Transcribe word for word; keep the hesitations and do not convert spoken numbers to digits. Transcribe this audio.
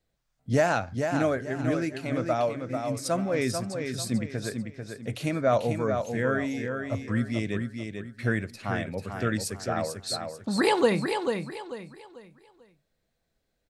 Yeah, yeah. You know, it, yeah. it really, it came, really about, came about. In some ways, in some it's ways, interesting because it, because it, it came about it came over about a very, very abbreviated, abbreviated period of time, period of time over thirty-six, over thirty-six hours. hours. Really, really, really, really, really.